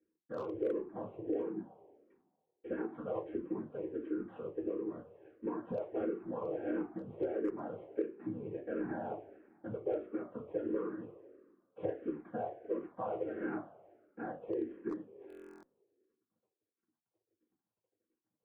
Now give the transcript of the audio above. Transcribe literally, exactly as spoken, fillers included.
Now we got a possible, and it's about two point five inches, so if I go to my Marquette minus one and a half, and Saturday minus fifteen and a half, and the best bet for Ken Murray, Texas Tech plus five and a half at K-State.